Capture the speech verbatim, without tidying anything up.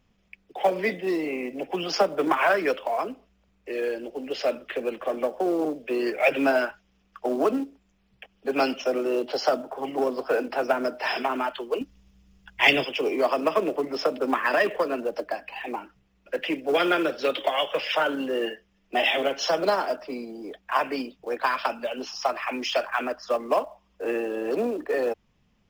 ኮቪድ ንኩሉ ሰብ ብመሓዮ ተቋን ንኩሉ ሰብ ክብል ከለኹ ብዕድመ እውን ብመንፅር ተሰብ ክህልዎ ዝኽእል ተዛመድቲ ሕማማት እውን ዓይንኽትርእዮ ከለኹ ንኩሉ ሰብ ብመሓራ ይኮነን ዘጥቃዕ ሕማም እቲ ብዋናነት ዘጥቅዖ ክፋል ናይ ሕብረተሰብና እቲ ዓብይ ወይ ከዓ ካብ ልዕሊ ስሳን ሓሙሽተ ዓመት ዘሎ